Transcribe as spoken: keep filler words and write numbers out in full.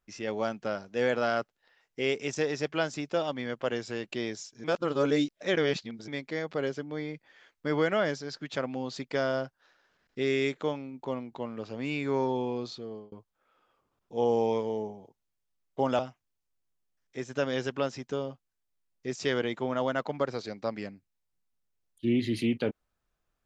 Y si aguanta, de verdad. Eh, ese, ese plancito a mí me parece que es doble y héroes, y también que me parece muy, muy bueno es escuchar música eh, con, con, con los amigos o, o con la... Ese también, ese plancito es chévere y con una buena conversación también. Sí, sí, sí,